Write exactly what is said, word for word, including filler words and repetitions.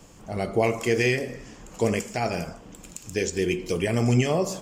a la cual quedé conectada desde Victoriano Muñoz